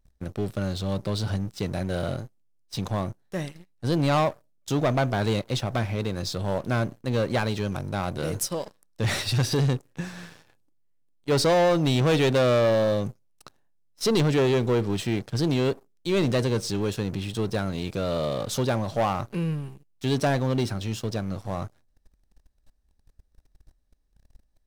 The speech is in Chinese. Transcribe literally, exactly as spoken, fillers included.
的部分的时候，都是很简单的情况。对。可是你要主管扮白脸 ，H R 扮黑脸的时候，那那个压力就会蛮大的。没错。对，就是有时候你会觉得心里会觉得有点过意不去，可是你又因为你在这个职位，所以你必须做这样的一个说这样的话，嗯，就是站在工作立场去说这样的话。